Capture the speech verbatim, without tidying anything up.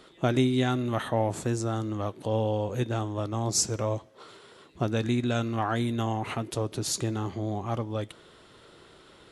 وليا وحافظا وقائدا وناصرا ودليلا وعينا حتى تسكنه أرضك